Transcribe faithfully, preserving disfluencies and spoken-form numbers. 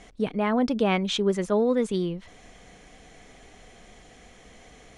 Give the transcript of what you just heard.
Yet now and again she was as old as Eve.